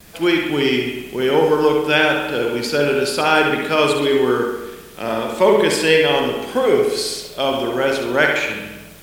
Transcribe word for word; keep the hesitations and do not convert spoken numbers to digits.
week we we overlooked that. Uh, we set it aside because we were uh, focusing on the proofs of the resurrection.